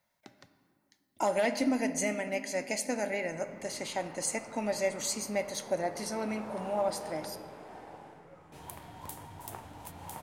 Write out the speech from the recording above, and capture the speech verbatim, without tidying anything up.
El garatge-magatzem annex a aquesta darrera, de seixanta-set coma zero sis metres quadrats, és element comú a les tres.